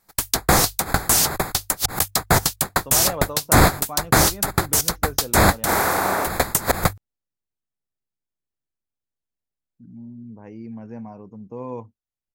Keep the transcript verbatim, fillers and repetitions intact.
तुम्हारे यहाँ बताओ सर, दुकानें खुली हैं तो फिर बिजनेस कैसे चल रहा है हमारे यहाँ? हम्म, भाई मजे मारो तुम तो।